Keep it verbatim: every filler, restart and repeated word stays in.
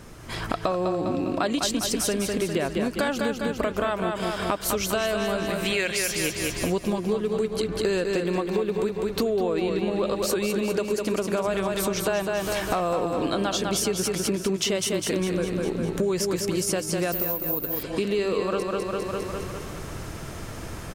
о личностях самих ребят. Мы каждую программу обсуждаем версии. Вот могло ли быть это, или могло ли быть то, или мы, или мы допустим, разговариваем, обсуждаем а, наши беседы с какими-то участниками поиска с пятьдесят девятого года. Или...